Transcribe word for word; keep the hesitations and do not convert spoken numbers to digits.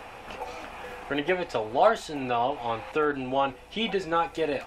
We're going to give it to Larson, though, on third and one. He does not get it